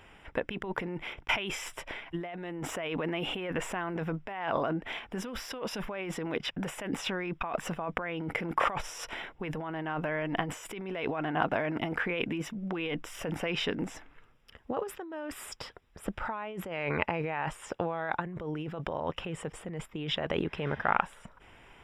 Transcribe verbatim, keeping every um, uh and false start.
but people can taste lemon, say, when they hear the sound of a bell. And there's all sorts of ways in which the sensory parts of our brain can cross with one another and, and stimulate one another and, and create these weird sensations. What was the most surprising, I guess, or unbelievable case of synesthesia that you came across?